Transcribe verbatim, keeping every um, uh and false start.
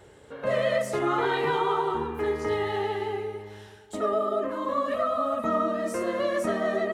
This triumphant day, to know your voices and